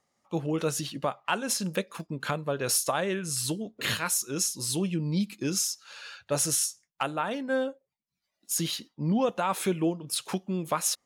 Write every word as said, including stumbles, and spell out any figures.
geholt, dass ich über alles hinweg gucken kann, weil der Style so krass ist, so unique ist, dass es alleine sich nur dafür lohnt, um zu gucken, was